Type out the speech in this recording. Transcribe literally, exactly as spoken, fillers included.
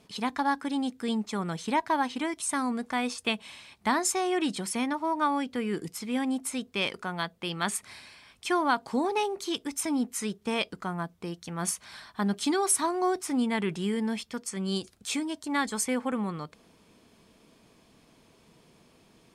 平川クリニック院長の平川博之さんをお迎えして、男性より女性の方が多いといううつ病について伺っています。今日は更年期うつについて伺っていきます。あの昨日産後うつになる理由の一つに急激な女性ホルモンの